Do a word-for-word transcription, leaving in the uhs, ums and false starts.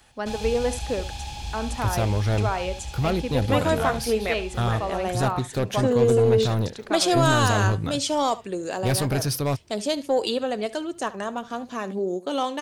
Keď sa môžem kvalitne dohrať a zapiť to čímkoľvek momentálne uznám za vhodné. Ja som precestoval